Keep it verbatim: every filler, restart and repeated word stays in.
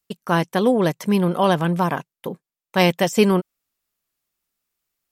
Ikka, että luulet minun olevan varattu, tai että sinun